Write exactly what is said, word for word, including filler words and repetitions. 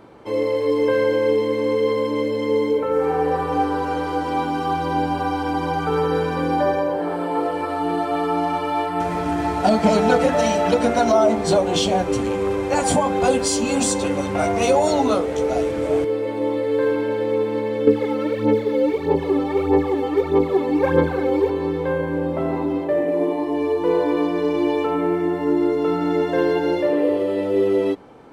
Okay, look at the look at the lines on a shanty. That's what boats used to look like. They all looked like